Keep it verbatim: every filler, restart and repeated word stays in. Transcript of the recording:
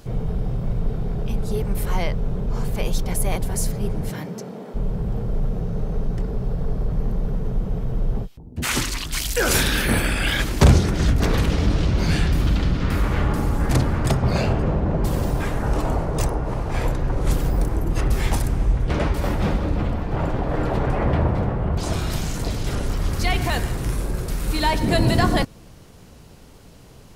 In jedem Fall hoffe ich, dass er etwas Frieden fand. Jacob! Vielleicht können wir doch...